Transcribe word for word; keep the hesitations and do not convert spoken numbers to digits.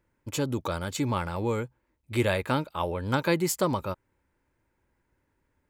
तुमच्या दुकानाची मांडावळ गिरायकांक आवडना काय दिसता म्हाका.